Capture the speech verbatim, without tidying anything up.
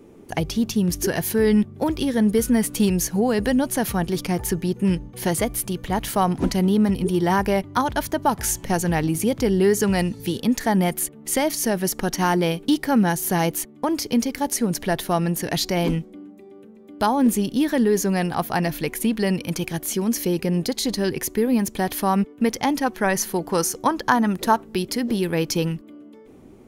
I T-Teams zu erfüllen und ihren Business-Teams hohe Benutzerfreundlichkeit zu bieten, versetzt die Plattform Unternehmen in die Lage, out-of-the-box personalisierte Lösungen wie Intranets, Self-Service-Portale, E-Commerce-Sites und Integrationsplattformen zu erstellen. Bauen Sie Ihre Lösungen auf einer flexiblen, integrationsfähigen Digital Experience Plattform mit Enterprise-Fokus und einem Top B zwei B Rating.